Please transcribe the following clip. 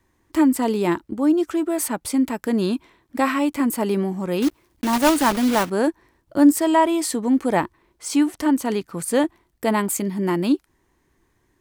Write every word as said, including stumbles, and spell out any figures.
थानसालिया बयनिख्रुइबो साबसिन थाखोनि गाहाय थानसालि महरै नाजावजादोंब्लाबो, ओनसोलारि सुबुंफोरा शिव थानसालिखौसो गोनांसिन होननानै